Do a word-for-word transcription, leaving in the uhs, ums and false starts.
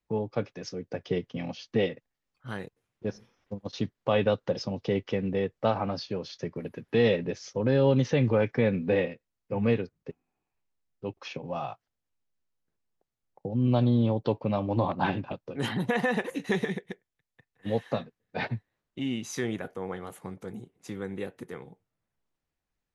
をかけてそういった経験をして、はい。で、その失敗だったり、その経験で得た話をしてくれてて、で、それをにせんごひゃくえんで読めるって読書は、こんなにお得なものはないなと思ったんですね。いい趣味だと思います、本当に。自分でやってても。